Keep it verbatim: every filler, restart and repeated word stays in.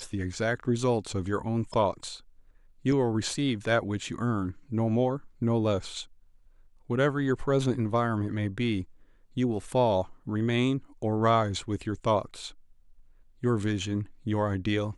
the exact results of your own thoughts. You will receive that which you earn, no more, no less. Whatever your present environment may be, you will fall, remain, or rise with your thoughts. Your vision, your ideal,